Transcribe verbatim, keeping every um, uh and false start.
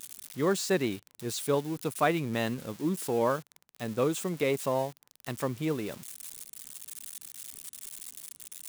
Your city is filled with the fighting men of Uthor, and those from Gathol, and from Helium.